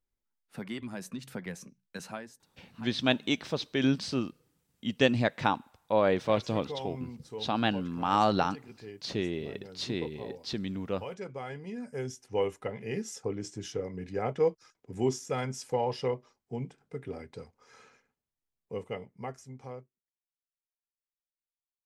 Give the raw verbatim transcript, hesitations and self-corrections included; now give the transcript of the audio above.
Vergeben heißt nicht vergessen. Es heißt, hvis man ikke får spilletid i den her kamp og er i førsteholdstruppen, så er man meget langt til, til, til minutter. Heute bei mir ist Wolfgang Es, holistischer Mediator, Bewusstseinsforscher und Begleiter. Wolfgang, magst du ein paar